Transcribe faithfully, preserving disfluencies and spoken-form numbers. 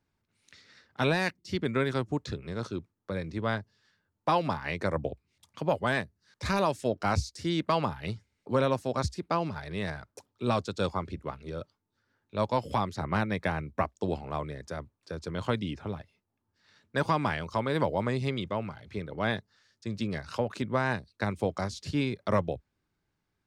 อันแรกที่เป็นเรื่องที่เขาพูดถึงเนี่ยก็คือประเด็นที่ว่าเป้าหมายกับระบบเขาบอกว่าถ้าเราโฟกัสที่เป้าหมายเวลาเราโฟกัสที่เป้าหมายเนี่ยเราจะเจอความผิดหวังเยอะแล้วก็ความสามารถในการปรับตัวของเราเนี่ยจะจะจะไม่ค่อยดีเท่าไหร่ในความหมายของเขาไม่ได้บอกว่าไม่ให้มีเป้าหมายเพียงแต่ว่าจริงๆอ่ะเขาคิดว่าการโฟกัสที่ระบบ